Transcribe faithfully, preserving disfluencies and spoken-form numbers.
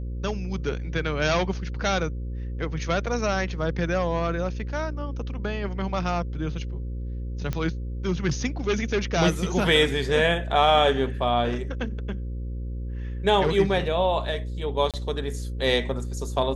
não muda, entendeu? É algo que eu fico tipo, cara, eu, a gente vai atrasar, a gente vai perder a hora. E ela fica, ah, não, tá tudo bem, eu vou me arrumar rápido. E eu sou tipo, você já falou isso das últimas cinco vezes que a gente saiu de casa. Cinco sabe? vezes, né? Ai, meu pai. Não, é e o melhor é que eu gosto quando eles, é, quando as pessoas falam